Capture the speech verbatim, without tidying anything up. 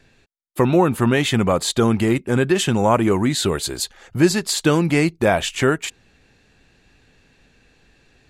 For more information about Stonegate and additional audio resources, visit stonegate dash church.